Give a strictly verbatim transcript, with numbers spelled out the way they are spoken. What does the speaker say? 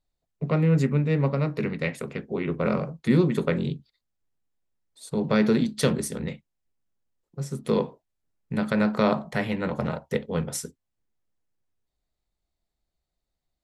お金を自分で賄ってるみたいな人結構いるから、土曜日とかに、そう、バイトで行っちゃうんですよね。そうすると、なかなか大変なのかなって思います。